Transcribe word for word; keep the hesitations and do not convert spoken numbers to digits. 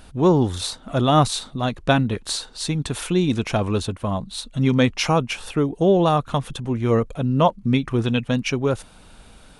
Wolves, alas, like bandits, seem to flee the traveller's advance, and you may trudge through all our comfortable Europe and not meet with an adventure worth